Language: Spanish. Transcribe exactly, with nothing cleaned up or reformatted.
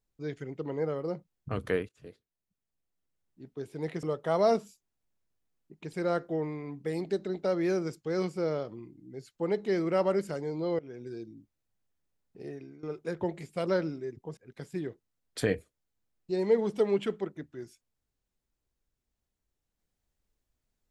de diferente manera, ¿verdad? Ok, sí. Y pues tienes que lo acabas, ¿qué será? Con veinte, treinta vidas después, o sea, me supone que dura varios años, ¿no? El, el, el, el, el conquistar el, el, el castillo. Sí. Y a mí me gusta mucho porque, pues,